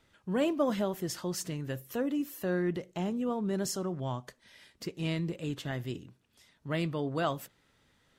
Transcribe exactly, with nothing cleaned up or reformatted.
Rainbow Health is hosting the thirty-third Annual Minnesota Walk to End H I V. Rainbow Wealth